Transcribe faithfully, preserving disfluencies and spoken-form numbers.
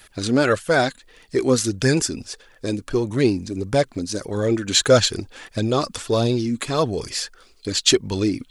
As a matter of fact, it was the Densons and the Pilgreens and the Beckmans that were under discussion, and not the Flying U cowboys, as Chip believed.